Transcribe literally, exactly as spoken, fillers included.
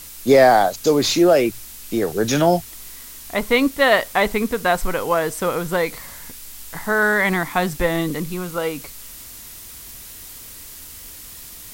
Yeah. So was she like the original? I think that I think that that's what it was. So it was like her and her husband, and he was like